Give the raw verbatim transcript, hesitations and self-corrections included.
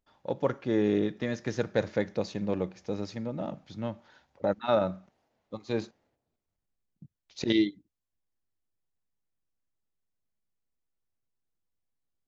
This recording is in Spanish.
O porque tienes que ser perfecto haciendo lo que estás haciendo. No, pues no, para nada. Entonces, sí,